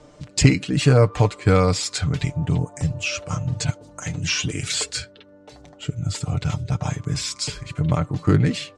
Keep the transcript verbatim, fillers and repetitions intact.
täglicher Podcast, mit dem du entspannt einschläfst. Schön, dass du heute Abend dabei bist. Ich bin Marco König